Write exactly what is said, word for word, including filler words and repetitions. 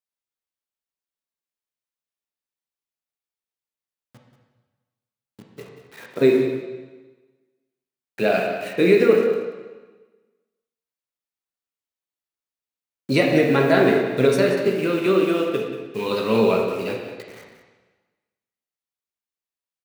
Oye, claro. Oye, yo tengo ya, me mándame, pero ¿sabes qué? Yo yo yo te como te pongo algo, mira.